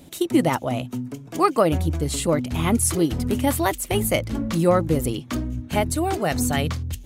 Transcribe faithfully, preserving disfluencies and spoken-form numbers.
keep you that way. We're going to keep this short and sweet because, let's face it, you're busy. Head to our website,